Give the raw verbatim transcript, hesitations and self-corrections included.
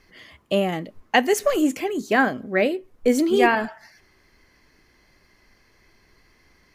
And at this point, he's kind of young, right? Isn't he? Yeah.